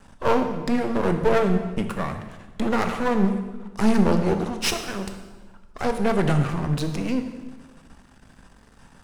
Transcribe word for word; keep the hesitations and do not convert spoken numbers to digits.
"Oh, dear Lord Baron," he cried, "do not harm me. I am only a little child. I have never done harm to thee."